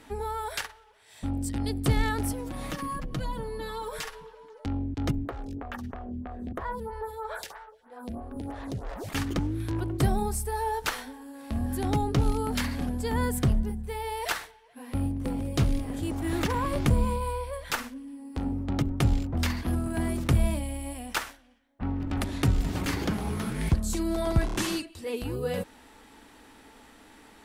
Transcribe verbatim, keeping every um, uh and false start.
more. Turn it down, turn it up, I don't know. I don't know. But don't stop, don't move, just keep it there, right there. Keep it right there, right there. You want repeat, play you with.